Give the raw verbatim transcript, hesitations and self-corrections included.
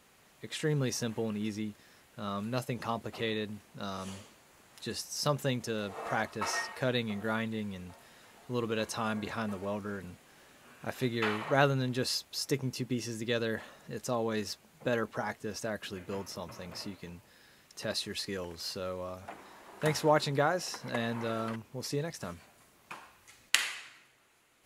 extremely simple and easy, um, nothing complicated, um, just something to practice cutting and grinding and a little bit of time behind the welder. And I figure rather than just sticking two pieces together, it's always better practice to actually build something so you can test your skills. So uh, thanks for watching, guys, and um, we'll see you next time.